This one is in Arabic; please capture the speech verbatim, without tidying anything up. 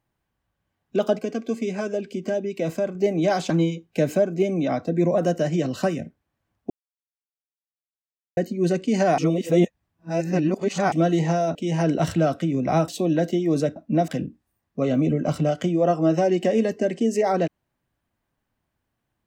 لقد كتبت في هذا الكتاب كفرد يعشني كفرد يعتبر أداة هي الخير التي يزكيها جميع هذا اللغة أجملها كيها الأخلاقي العاقس التي يزكي نفقل، ويميل الأخلاقي رغم ذلك إلى التركيز على